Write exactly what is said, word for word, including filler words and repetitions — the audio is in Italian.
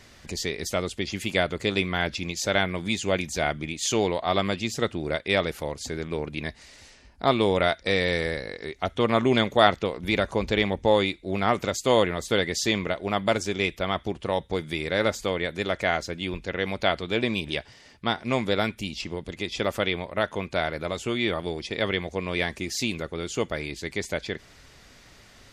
Anche se è stato specificato che le immagini saranno visualizzabili solo alla magistratura e alle forze dell'ordine. Allora, eh, attorno all'una e un quarto vi racconteremo poi un'altra storia, una storia che sembra una barzelletta ma purtroppo è vera, è la storia della casa di un terremotato dell'Emilia, ma non ve l'anticipo perché ce la faremo raccontare dalla sua viva voce e avremo con noi anche il sindaco del suo paese che sta cercando